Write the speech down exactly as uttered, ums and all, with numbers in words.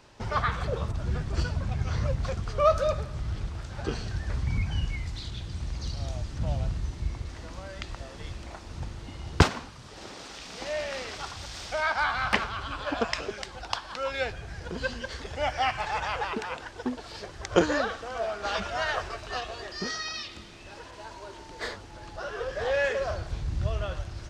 Brilliant.